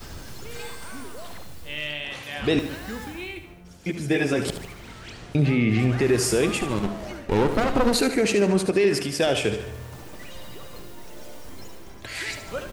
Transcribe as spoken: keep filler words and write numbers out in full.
Beleza. Clipes deles aqui de, de interessante, mano. Vou colocar pra você o que eu achei da música deles, o que você acha?